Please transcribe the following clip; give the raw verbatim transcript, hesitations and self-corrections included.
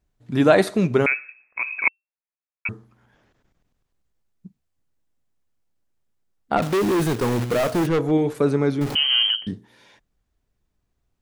Lilás com branco. Ah, beleza, então. O prato eu já vou fazer mais um aqui.